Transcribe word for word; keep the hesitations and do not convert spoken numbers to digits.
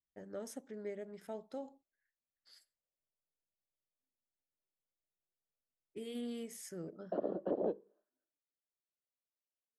Nossa, a primeira me faltou. Isso.